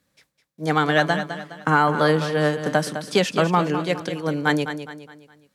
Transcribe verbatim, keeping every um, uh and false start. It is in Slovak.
nemám rada, ale že teda sú to tiež normálni ľudia, ktorí len na niek-